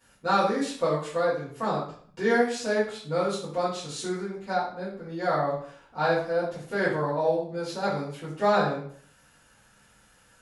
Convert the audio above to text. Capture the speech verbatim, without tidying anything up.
Now these folks right in front, dear sakes, knows the bunch of soothing catnip and yarrow I've had to favor old Miss Evans with drying.